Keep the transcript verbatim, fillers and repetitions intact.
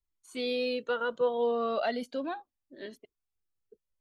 C'est par rapport au- à l'estomac? Euh, c'est-